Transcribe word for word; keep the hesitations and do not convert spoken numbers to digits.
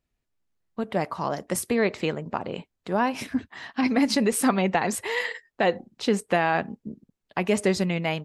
what do I call it? The spirit feeling body. Do I? I mentioned this so many times, but just, uh, I guess there's a new name